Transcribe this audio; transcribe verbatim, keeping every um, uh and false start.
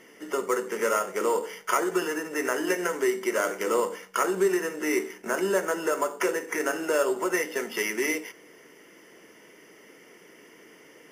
படுத்துகிறார்களோ, கல்விலிருந்து நல்லெண்ணம் வைக்கிறார்களோ, கல்விலிருந்து நல்ல நல்ல மக்களுக்கு நல்ல உபதேசம் செய்து